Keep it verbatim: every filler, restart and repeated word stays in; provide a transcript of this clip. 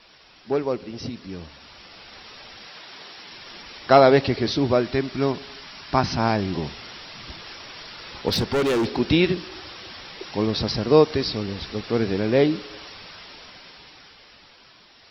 Vuelvo al principio. Cada vez que Jesús va al templo pasa algo. O se pone a discutir con los sacerdotes o los doctores de la ley,